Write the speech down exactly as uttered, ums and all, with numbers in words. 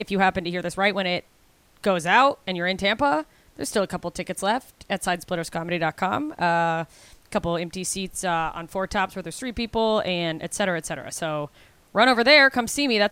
if you happen to hear this right when it goes out and you're in Tampa, there's still a couple tickets left at side splitters comedy dot com. A uh, couple empty seats uh, on Four Tops where there's three people, and et cetera, et cetera. So run over there, come see me. That's